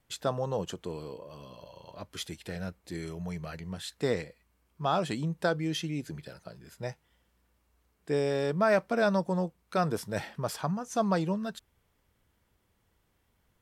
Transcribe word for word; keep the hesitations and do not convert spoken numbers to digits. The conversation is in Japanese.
したものをちょっとアップしていきたいなっていう思いもありまして、まあ、ある種インタビューシリーズみたいな感じですね。で、まあやっぱりあのこの間ですね、まあさまざまいろんな